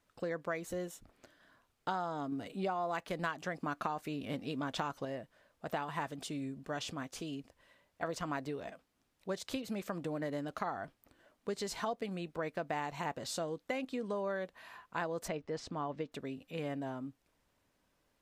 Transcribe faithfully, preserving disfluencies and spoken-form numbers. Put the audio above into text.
clear braces. Um, y'all, I cannot drink my coffee and eat my chocolate without having to brush my teeth every time I do it, which keeps me from doing it in the car, which is helping me break a bad habit. So thank you, Lord. I will take this small victory and um,